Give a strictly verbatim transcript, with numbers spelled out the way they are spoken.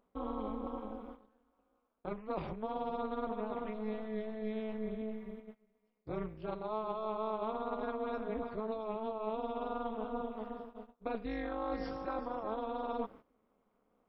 الرحمن الرحيم ذو الجلال والإكرام بديع السماوات